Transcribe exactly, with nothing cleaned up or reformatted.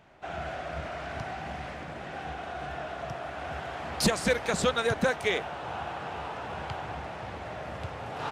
Se acerca zona de ataque.